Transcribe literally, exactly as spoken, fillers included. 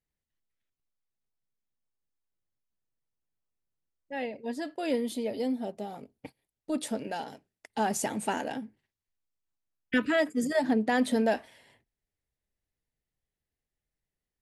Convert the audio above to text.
对，我是不允许有任何的不纯的呃想法的，哪怕只是很单纯的。